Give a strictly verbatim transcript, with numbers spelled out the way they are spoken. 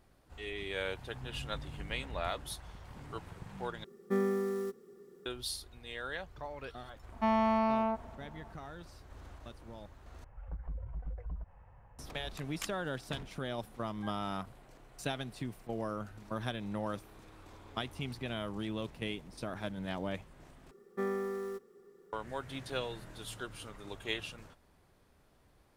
a uh, technician at the Humane Labs reporting in the area. Called it. All right. So, grab your cars. Let's roll. Dispatch, and we start our scent trail from uh, seven two four. We're heading north. My team's gonna relocate and start heading that way. For a more detailed description of the location,